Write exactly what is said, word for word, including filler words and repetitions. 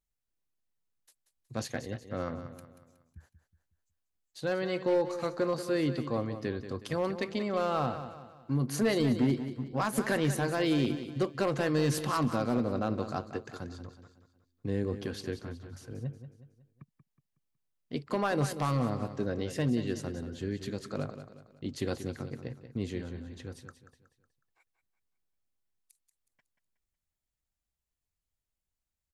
確かにね。うん。ちなみにこう価格の推移とかを見てると、基本的にはもう常にわずかに下がり、どっかのタイムでスパーンと上がるのが何度かあってって感じの値動きをしてる感じがするね。一個前のスパーンが上がってるのはにせんにじゅうさんねんのじゅういちがつからいちがつにかけて、にじゅうよねんのいちがつにかけて。